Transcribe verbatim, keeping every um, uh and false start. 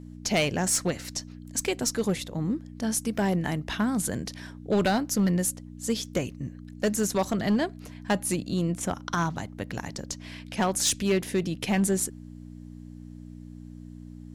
Taylor Swift. Es geht das Gerücht um, dass die beiden ein Paar sind oder zumindest sich daten. Letztes Wochenende hat sie ihn zur Arbeit begleitet. Kelce spielt für die Kansas